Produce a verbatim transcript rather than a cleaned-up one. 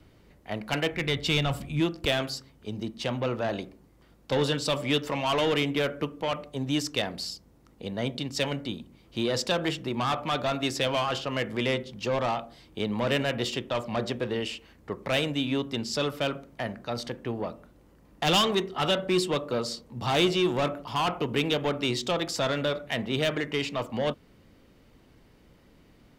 and conducted a chain of youth camps in the Chambal Valley. Thousands of youth from all over India took part in these camps. In nineteen seventy, he established the Mahatma Gandhi Seva Ashram at village Jora in Morena district of Madhya Pradesh to train the youth in self-help and constructive work. Along with other peace workers, Bhaiji worked hard to bring about the historic surrender and rehabilitation of more